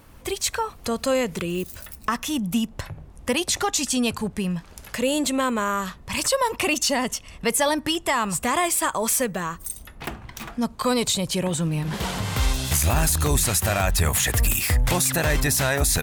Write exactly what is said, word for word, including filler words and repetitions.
Tričko? Toto je drip. Aký dip? Tričko či ti nekúpim? Cringe, mama. Prečo mám kričať? Veď sa len pýtam. Staraj sa o seba. No konečne ti rozumiem. S láskou sa staráte o všetkých. Postarajte sa aj o seba.